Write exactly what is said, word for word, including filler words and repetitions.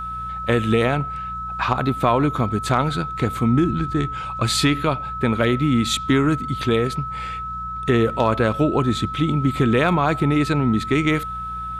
At læreren har de faglige kompetencer, kan formidle det og sikre den rigtige spirit i klassen, og at der er ro og disciplin. Vi kan lære meget af kineserne, men vi skal ikke efter